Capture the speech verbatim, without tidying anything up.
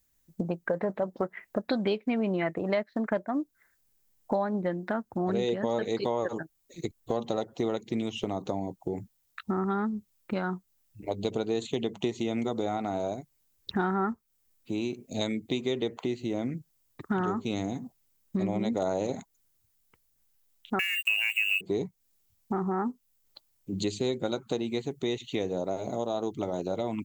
दिक्कत है तब को- तब तो देखने भी नहीं आते, इलेक्शन खत्म, कौन जनता कौन अरे क्या एक और सब एक चीज और खत्म। एक और तड़कती भड़कती न्यूज सुनाता हूँ आपको। हाँ हाँ। क्या? मध्य प्रदेश के डिप्टी सीएम का बयान आया है हाँ हाँ। कि एमपी के डिप्टी सीएम जो हाँ। कि हैं, हम्म उन्होंने हम्म। कहा है हाँ कि हाँ। हाँ। जिसे गलत तरीके से पेश किया जा रहा है और आरोप लगाया जा रहा है